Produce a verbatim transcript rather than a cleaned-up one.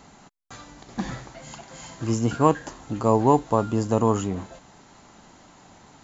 вездеход галоп по бездорожью